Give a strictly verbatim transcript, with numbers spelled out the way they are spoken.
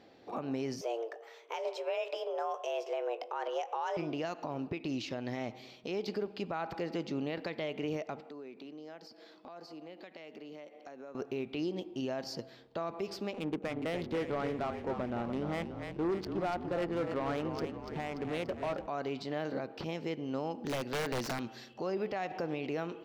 Amazing. Eligibility no age limit, और ये all India competition है। एज ग्रुप की बात करें तो जूनियर कैटेगरी है अप टू एटीन ईयर्स और सीनियर कैटेगरी है अबव एटीन ईयर्स। टॉपिक्स में इंडिपेंडेंस डे ड्राइंग आपको बनानी है। रूल्स की बात करें तो ड्राइंग्स हैंडमेड और ओरिजिनल रखें विद नो प्लेगरिज्म। कोई भी टाइप का मीडियम